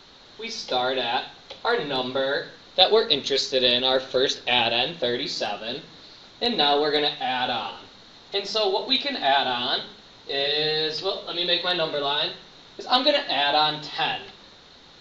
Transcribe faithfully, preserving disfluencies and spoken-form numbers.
we start at our number that we're interested in, our first add-n, thirty-seven, and now we're going to add on. And so what we can add on is, well, let me make my number line, is I'm going to add on ten.